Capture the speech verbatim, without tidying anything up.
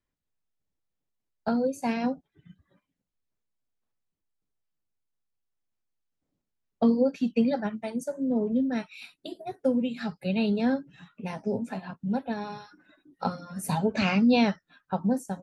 Ơi sao? Ừ thì tính là bán bánh xong rồi, nhưng mà ít nhất tôi đi học cái này nhá là tôi cũng phải học mất uh, uh, sáu tháng nha. Học mất sáu